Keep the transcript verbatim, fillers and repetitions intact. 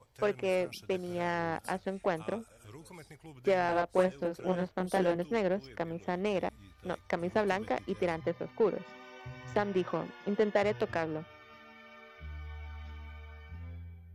porque venía a su encuentro. Llevaba puestos unos pantalones negros, camisa negra, no, camisa blanca y tirantes oscuros. Sam dijo, intentaré tocarlo.